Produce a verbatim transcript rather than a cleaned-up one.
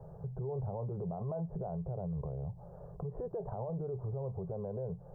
들어온 당원들도 만만치가 않다라는 거예요. 그럼 실제 당원들의 구성을 보자면은